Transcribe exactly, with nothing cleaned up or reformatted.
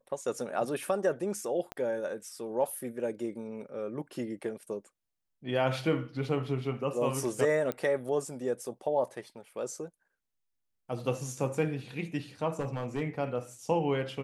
Passt ja zum. Also ich fand ja Dings auch geil, als so Ruffy wieder gegen äh, Luffy gekämpft hat. Ja, stimmt, stimmt, stimmt, stimmt. Das So, um war zu wirklich. sehen, okay, wo sind die jetzt so powertechnisch, weißt du? Also das ist tatsächlich richtig krass, dass man sehen kann, dass Zorro jetzt schon